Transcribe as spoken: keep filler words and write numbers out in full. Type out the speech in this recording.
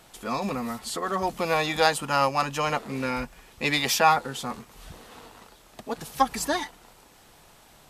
film, and I'm uh, sort of hoping uh, you guys would uh, want to join up and uh, maybe get a shot or something. What the fuck is that?